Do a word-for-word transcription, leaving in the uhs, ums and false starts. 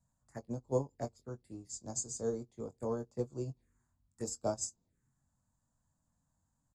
technical expertise necessary to authoritatively discuss